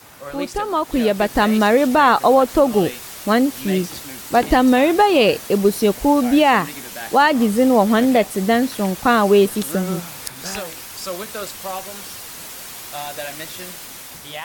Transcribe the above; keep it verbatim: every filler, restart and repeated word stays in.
Utama kuye Batamariba owo Togo one feet. Batamariba ye ebusuku bia wa gizin wo hwanda tidanson kwa we sisi. So so with those problems uh, that I mentioned